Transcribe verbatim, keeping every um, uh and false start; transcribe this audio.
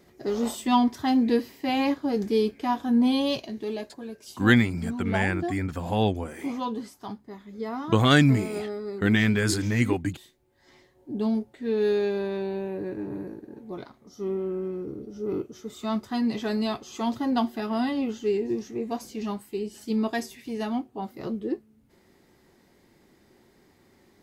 Je suis en train de faire des carnets de la collection. Grinning at the man at the end of the hallway. Toujours de Stamperia. Behind me, euh, Hernandez and Nagel began. Donc euh, voilà, je, je, je suis en train, j'en ai, je suis en train d'en faire un et je vais, je vais voir si j'en fais, s'il me reste suffisamment pour en faire deux.